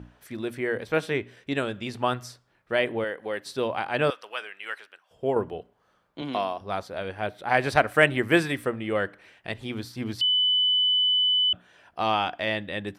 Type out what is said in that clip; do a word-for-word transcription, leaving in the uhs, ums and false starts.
if you live here, especially, you know, in these months, right, where where it's still, I, I know that the weather in New York has been horrible. Mm-hmm. Uh, last I had, I just had a friend here visiting from New York, and he was he was, uh, and and it's